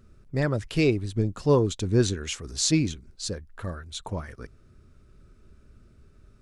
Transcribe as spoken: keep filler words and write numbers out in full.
Mammoth Cave has been closed to visitors for the season, said Carnes quietly.